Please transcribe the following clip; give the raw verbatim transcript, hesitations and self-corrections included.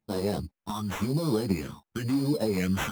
A M on Zoomer Radio, the new A M